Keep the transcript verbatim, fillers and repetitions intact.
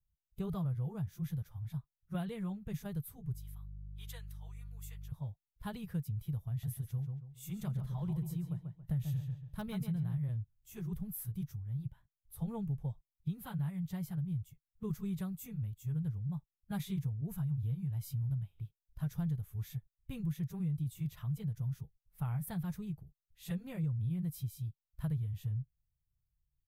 丢到了柔软舒适的床上。阮炼荣被摔得猝不及防，一阵头晕目眩之后，他立刻警惕地环视四周，寻找着逃离的机会。但是他面前的男人却如同此地主人一般，从容不迫。银发男人摘下了面具，露出一张俊美绝伦的容貌，那是一种无法用言语来形容的美丽。他穿着的服饰并不是中原地区常见的装束，反而散发出一股神秘而又迷人的气息。他的眼神